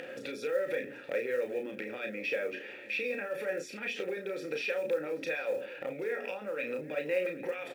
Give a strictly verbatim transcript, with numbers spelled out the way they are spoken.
Deserving, I hear a woman behind me shout. She and her friends smashed the windows in the Shelburne Hotel, and we're honouring them by naming Graf